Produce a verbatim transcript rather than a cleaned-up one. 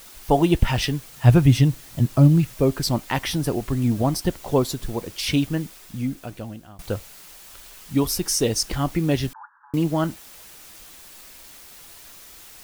Follow your passion, have a vision, and only focus on actions that will bring you one step closer to what achievement you are going after. Your success can't be measured by anyone